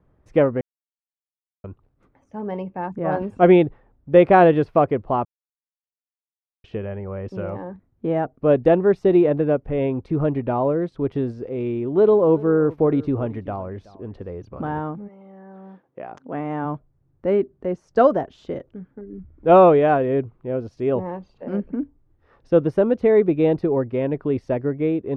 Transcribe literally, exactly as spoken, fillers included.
Scarab. So many fast yeah. ones. I mean, they kind of just fucking plop shit anyway, so. Yeah. Yep. But Denver City ended up paying two hundred dollars, which is a little over forty-two hundred dollars in today's money. Wow. Wow. Yeah. Wow. They they stole that shit. Mm-hmm. Oh, yeah, dude. Yeah, it was a steal. Yeah, shit. Mm-hmm. So the cemetery began to organically segregate in